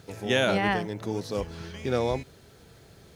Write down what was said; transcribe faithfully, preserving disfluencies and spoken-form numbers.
yeah. and everything and cool. So, you know, I'm